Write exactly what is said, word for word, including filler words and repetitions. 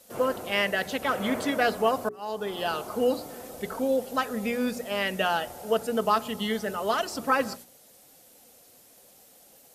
and uh, check out YouTube as well for all the uh, cool, the cool flight reviews and uh, what's in the box reviews and a lot of surprises.